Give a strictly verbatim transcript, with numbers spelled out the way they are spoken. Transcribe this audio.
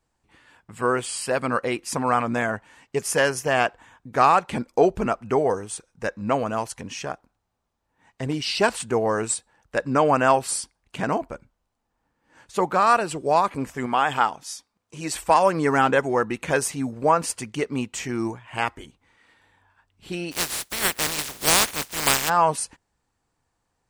verse seven or eight, somewhere around in there, it says that God can open up doors that no one else can shut. And he shuts doors that no one else can open. So God is walking through my house. He's following me around everywhere because he wants to get me to happy. He is spirit and he's walking through my house.